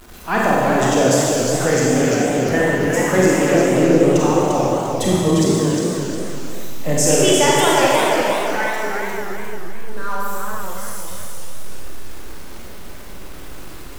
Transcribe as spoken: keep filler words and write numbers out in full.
I thought that was just, just a crazy video. Apparently, it's crazy because they live on top of two posters. And so. See, that's why they have